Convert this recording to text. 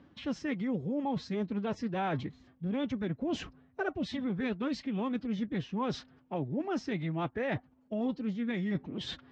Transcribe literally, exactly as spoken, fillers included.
seguiu rumo ao centro da cidade. Durante o percurso, era possível ver dois quilômetros de pessoas, algumas seguiam a pé, outros de veículos.